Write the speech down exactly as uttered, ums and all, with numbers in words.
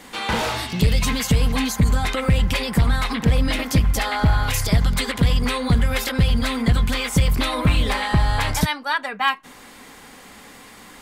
Give it to me straight when you smooth operate. Can you come out and play me with TikTok? Step up to the plate, no underestimate, no, never play it safe, no relapse. And I'm glad they're back.